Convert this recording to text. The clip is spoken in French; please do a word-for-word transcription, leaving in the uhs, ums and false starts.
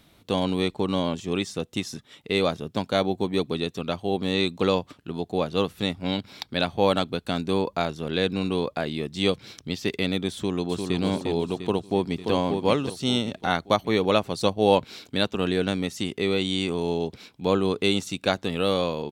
ton we kono Joris tis e wazo ton ka boko bio boje ton da ho me glo lo boko wazo fin hun me da ho na gbekando azole nundo ayodio mi se ene de so lo bo seno o do koropo mi ton bol si a kwa ko yo bola faso ho mi na ton Lionel Messi e we yi o bolo e insi ka ton ro